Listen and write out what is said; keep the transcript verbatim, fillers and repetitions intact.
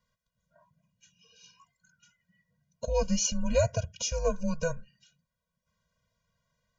коды симулятор пчеловода.